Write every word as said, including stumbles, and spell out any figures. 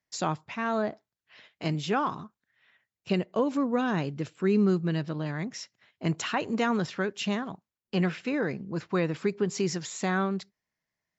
soft palate, and jaw can override the free movement of the larynx and tighten down the throat channel, interfering with where the frequencies of sound